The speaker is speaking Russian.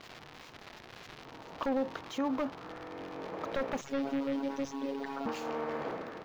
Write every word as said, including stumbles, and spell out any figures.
Клуб Тюб. Кто последний выйдет из дневника?